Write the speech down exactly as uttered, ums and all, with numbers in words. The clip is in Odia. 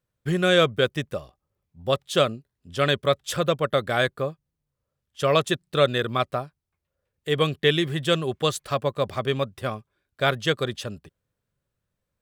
ଅଭିନୟ ବ୍ୟତୀତ, ବଚ୍ଚନ ଜଣେ ପ୍ରଚ୍ଛଦପଟ ଗାୟକ, ଚଳଚ୍ଚିତ୍ର ନିର୍ମାତା ଏବଂ ଟେଲିଭିଜନ ଉପସ୍ଥାପକ ଭାବେ ମଧ୍ୟ କାର୍ଯ୍ୟ କରିଛନ୍ତି ।